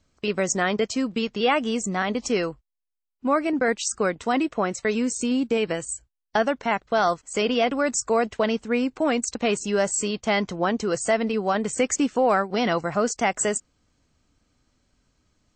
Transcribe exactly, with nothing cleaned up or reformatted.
Beavers nine to two beat the Aggies nine to two. Morgan Birch scored twenty points for U C Davis. Other Pac twelve, Sadie Edwards scored twenty-three points to pace U S C ten to one to a seventy-one to sixty-four win over host Texas.